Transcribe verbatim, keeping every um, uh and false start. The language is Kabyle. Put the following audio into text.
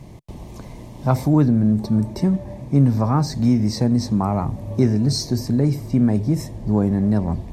ɣef wudem n tmetti i nebɣa seg yidis-a-nnes merra, idles tutlayt timagit d wayen-nniḍen.